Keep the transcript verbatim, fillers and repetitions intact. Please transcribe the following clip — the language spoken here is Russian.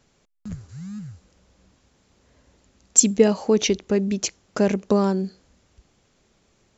тебя хочет побить корбан